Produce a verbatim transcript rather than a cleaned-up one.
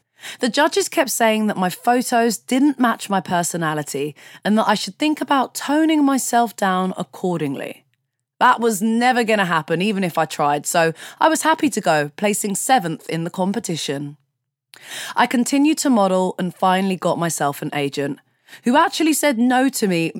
The judges kept saying that my photos didn't match my personality and that I should think about toning myself down accordingly. That was never going to happen, even if I tried, so I was happy to go, placing seventh in the competition. I continued to model and finally got myself an agent, who actually said no to me